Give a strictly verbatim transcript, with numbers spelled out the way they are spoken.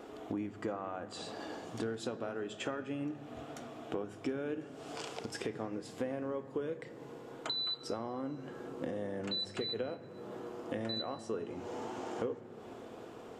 We've got Duracell batteries charging, both good. Let's kick on this fan real quick. It's on, and let's kick it up and oscillating. Oh,